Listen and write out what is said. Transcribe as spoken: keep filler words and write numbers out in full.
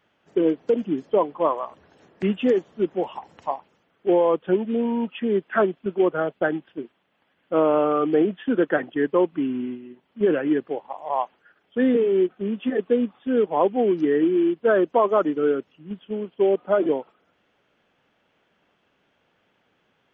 的身体状况啊，的确是不好啊。我曾经去探视过他三次，呃，每一次的感觉都比越来越不好啊。所以的确这一次法务部也在报告里头有提出说他有